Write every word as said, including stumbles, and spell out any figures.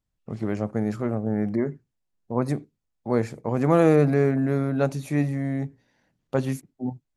Ok, bah, j'en connais, je crois que j'en connais deux. Redis, ouais, je- redis-moi le, le- le- l'intitulé du. Pas du film.